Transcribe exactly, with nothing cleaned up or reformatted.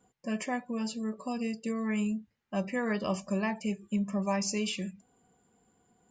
The track was recorded during a period of collective improvisation.